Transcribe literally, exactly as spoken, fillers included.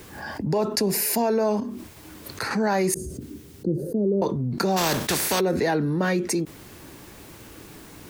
but to follow Christ, to follow God, to follow the Almighty